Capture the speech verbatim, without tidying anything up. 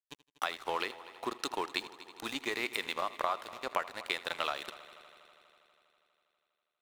ഐഹോളെ, കുർത്തുകോട്ടി, പുലിഗെരെ എന്നിവ പ്രാഥമിക പഠന കേന്ദ്രങ്ങളായിരുന്നു.